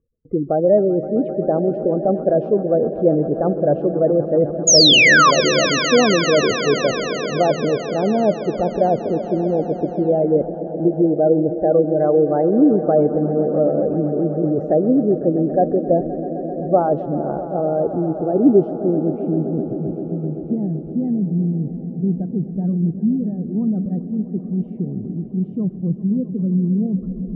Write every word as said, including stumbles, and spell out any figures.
Им понравилась речь, потому что он там хорошо говорил, Кеннеди, там хорошо говорил о Советском Союзе. Он говорил о ученых, он говорил, что это важная страна, что как раз очень много потеряли людей во время Второй мировой войны, и поэтому э, и были союзниками, и как это важно. Э, и говорили, что в общем Кеннеди был такой сторонник мира, он обратился к Хрущеву. И Хрущев после этого не мог